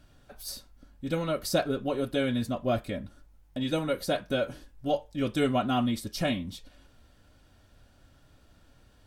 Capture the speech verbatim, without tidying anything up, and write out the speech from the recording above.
you don't want to accept that what you're doing is not working, and you don't want to accept that what you're doing right now needs to change.